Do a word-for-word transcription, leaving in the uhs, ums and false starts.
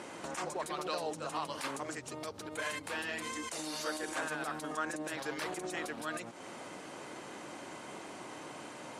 I walk my dog, the holler. I'ma hit you up with the bang bang. You fools recognize and lock me running things and make you change the running.